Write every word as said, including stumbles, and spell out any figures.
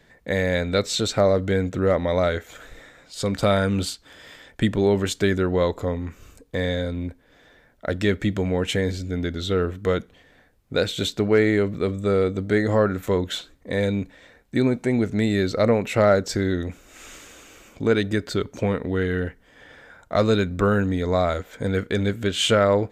And that's just how I've been throughout my life. Sometimes people overstay their welcome, and I give people more chances than they deserve. But that's just the way of, of the, the big-hearted folks. And the only thing with me is I don't try to let it get to a point where I let it burn me alive. And if and if it shall